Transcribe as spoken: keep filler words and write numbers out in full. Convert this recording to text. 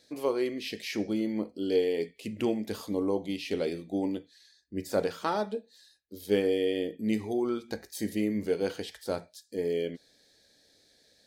דברים שקשורים לקידום טכנולוגי של הארגון מצד אחד, וניהול תקציבים ורכש קצת